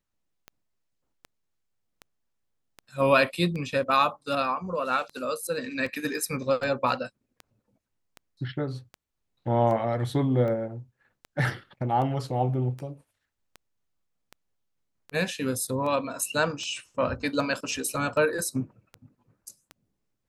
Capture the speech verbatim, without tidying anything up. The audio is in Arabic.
هو اكيد مش هيبقى عبد عمرو ولا عبد العزة، لان اكيد الاسم اتغير بعدها. مش لازم. هو الرسول آه، كان عمه اسمه عبد المطلب. ماشي، بس هو ما اسلمش، فاكيد لما يخش الاسلام هيغير اسمه.